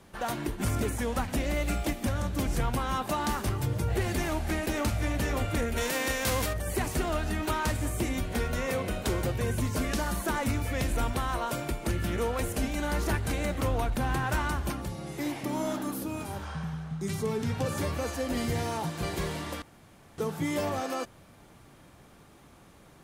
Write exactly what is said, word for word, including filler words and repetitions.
Esqueceu daquele que tanto te amava. Perdeu, perdeu, perdeu, perdeu. Se achou demais e se perdeu. Toda decidida saiu, fez a mala. E virou a esquina, já quebrou a cara. Em todos os... Escolhi você pra ser minha. Tão fiel a nossa...